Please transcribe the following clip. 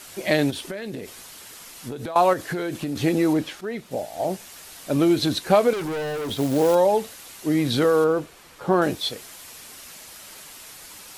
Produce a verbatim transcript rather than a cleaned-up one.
and spending. The dollar could continue its free fall and lose its coveted role as the world reserve currency.